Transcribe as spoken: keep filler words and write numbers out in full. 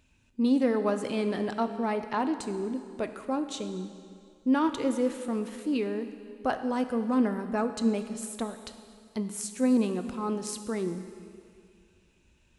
Neither was in an upright attitude, but crouching, not as if from fear, but like a runner about to make a start, and straining upon the spring.